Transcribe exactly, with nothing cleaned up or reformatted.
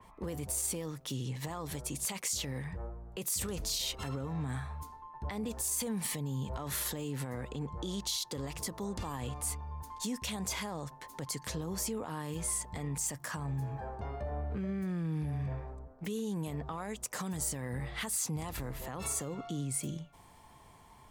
With its silky, velvety texture, its rich aroma, and its symphony of flavor in each delectable bite, you can't help but to close your eyes and succumb. Mmm, being an art connoisseur has never felt so easy.